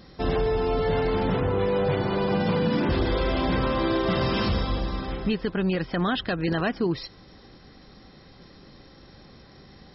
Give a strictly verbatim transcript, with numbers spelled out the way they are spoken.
Віце-прем'єр Сямашка обвинуватив